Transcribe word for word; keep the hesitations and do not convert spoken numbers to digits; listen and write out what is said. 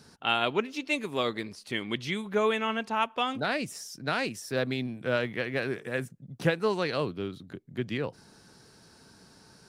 Uh, what did you think of Logan's tomb? Would you go in on a top bunk? Nice, nice. I mean, uh, as Kendall's like, oh, those good, good deal.